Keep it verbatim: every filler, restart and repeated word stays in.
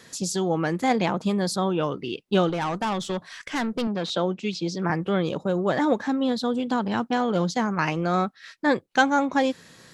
其实我们在聊天的时候有有聊到说看病的收据，其实蛮多人也会问，那、啊、我看病的收据到底要不要留下来呢？那刚刚会